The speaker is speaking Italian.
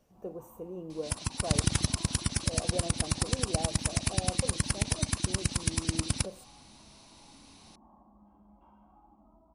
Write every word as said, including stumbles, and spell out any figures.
tutte queste lingue, ok? Eh, ovviamente anche l'inglese, eh, poi ci sono persone di